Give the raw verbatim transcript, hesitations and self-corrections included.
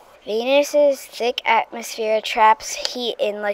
Venus's thick atmosphere traps heat in